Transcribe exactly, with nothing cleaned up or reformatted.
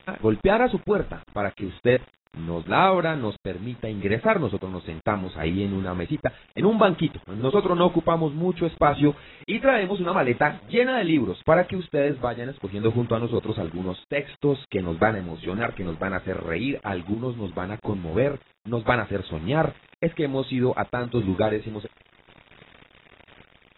golpear a su puerta para que usted nos la abra, nos permita ingresar. Nosotros nos sentamos ahí en una mesita, en un banquito. Nosotros no ocupamos mucho espacio y traemos una maleta llena de libros para que ustedes vayan escogiendo junto a nosotros algunos textos que nos van a emocionar, que nos van a hacer reír, algunos nos van a conmover, nos van a hacer soñar. Es que hemos ido a tantos lugares, hemos